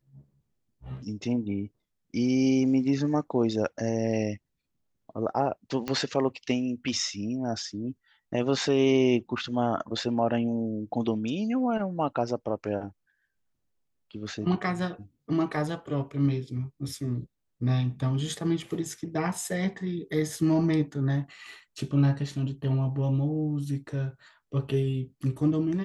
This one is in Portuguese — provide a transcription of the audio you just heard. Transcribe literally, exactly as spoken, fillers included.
Entendi. E me diz uma coisa, é, ah, tu- você falou que tem piscina, assim, é, você costuma, você mora em um condomínio ou é uma casa própria que você... Uma casa, uma casa própria mesmo, assim, né? Então, justamente por isso que dá certo esse momento, né? Tipo, na questão de ter uma boa música, porque em condomínio